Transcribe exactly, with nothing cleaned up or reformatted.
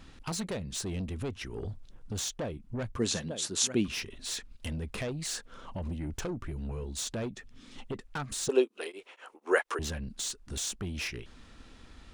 As against the individual, the state represents the species. In the case of the utopian world state, it absolutely represents the species.